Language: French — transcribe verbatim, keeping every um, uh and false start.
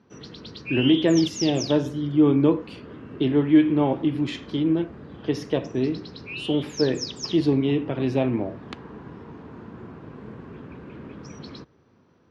Le mécanicien Vassilioniok et le lieutenant Ivouchkine, rescapés, sont faits prisonniers par les Allemands.